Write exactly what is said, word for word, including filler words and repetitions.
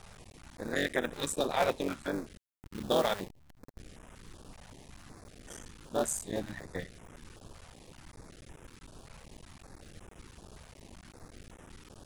لان هي كانت اصلا قاعده طول الفيلم بتدور عليه. بس هي دي الحكايه.